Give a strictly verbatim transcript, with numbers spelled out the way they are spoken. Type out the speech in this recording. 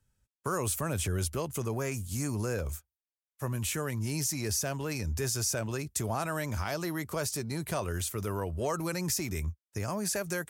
Burrow's furniture is built for the way you live. From ensuring easy assembly and disassembly to honoring highly requested new colors for their award-winning seating, they always have their